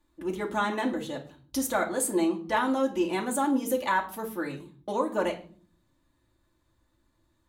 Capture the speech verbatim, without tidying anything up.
with your Prime membership. To start listening, download the Amazon Music app for free or go to